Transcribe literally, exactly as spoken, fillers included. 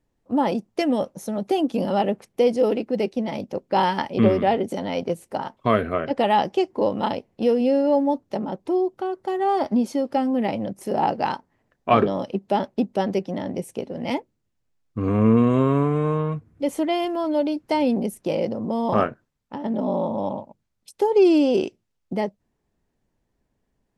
まあ行ってもその天気が悪くて上陸できないとかいろいろあうん。るじゃないですか。はいはい。だから結構まあ余裕を持ってまあとおかかかからにしゅうかんぐらいのツアーがある。あの一般、一般的なんですけどね。うーん。で、それも乗りたいんですけれども、はい。あの一人だ